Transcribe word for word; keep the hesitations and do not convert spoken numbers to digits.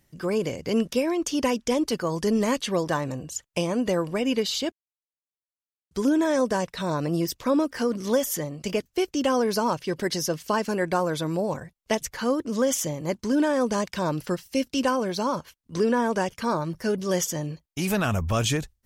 graded and guaranteed identical to natural diamonds. And they're ready to ship. Blue Nile dot com and use promo code LISTEN to get fifty dollars off your purchase of five hundred dollars or more. That's code LISTEN at Blue Nile dot com for fifty dollars off. Blue Nile dot com, code LISTEN. Even on a budget,